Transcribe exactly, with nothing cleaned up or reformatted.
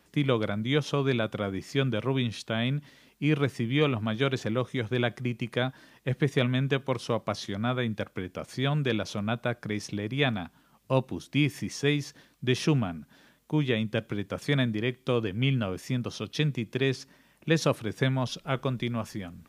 estilo grandioso de la tradición de Rubinstein y recibió los mayores elogios de la crítica, especialmente por su apasionada interpretación de la sonata kreisleriana, opus dieciséis de Schumann, cuya interpretación en directo de mil novecientos ochenta y tres les ofrecemos a continuación.